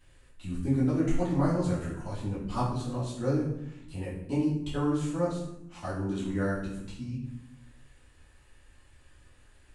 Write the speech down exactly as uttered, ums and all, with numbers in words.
Do you think another twenty miles after crossing the Pampas in Australia can have any terrors for us, hardened as we are to fatigue?